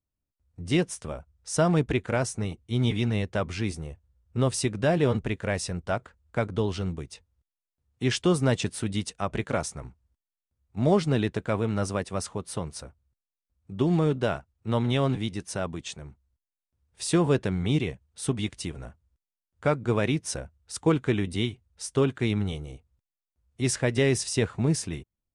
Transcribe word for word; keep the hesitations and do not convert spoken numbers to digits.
Детство – самый прекрасный и невинный этап жизни, но всегда ли он прекрасен так, как должен быть? И что значит судить о прекрасном? Можно ли таковым назвать восход солнца? Думаю, да, но мне он видится обычным. Все в этом мире субъективно. Как говорится, сколько людей, столько и мнений. Исходя из всех мыслей,